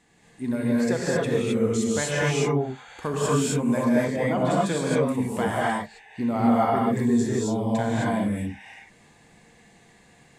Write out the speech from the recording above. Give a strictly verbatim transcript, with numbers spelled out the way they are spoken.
You know, you accept that you're a special person from that standpoint. I'm just telling you for a fact. You know, I've been doing this a long time, and